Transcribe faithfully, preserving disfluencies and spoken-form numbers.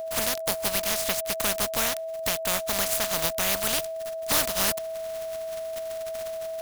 অসুবিধাৰ সৃষ্টি কৰিব পৰা পেটৰ সমস্যা হ'ব পাৰে বুলি মই ভয়